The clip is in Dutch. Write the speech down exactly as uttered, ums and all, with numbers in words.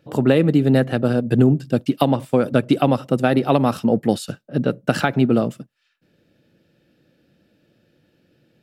problemen die we net hebben benoemd, dat, ik die allemaal voor, dat, ik die allemaal, dat wij die allemaal gaan oplossen. Dat, dat ga ik niet beloven.